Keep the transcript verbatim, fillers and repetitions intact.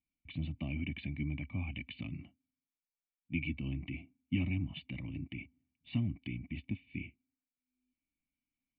yhdeksänkymmentäkahdeksan. Digitointi ja remasterointi soundteam piste fi.